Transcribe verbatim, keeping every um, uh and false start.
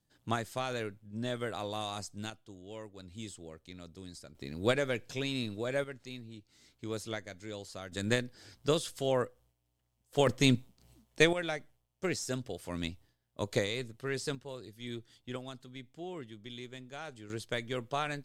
My father never allowed us not to work when he's working or doing something, whatever cleaning, whatever thing. He, he was like a drill sergeant. Then those four, four things, they were like pretty simple for me. Okay, pretty simple. If you, you don't want to be poor, you believe in God, you respect your parents,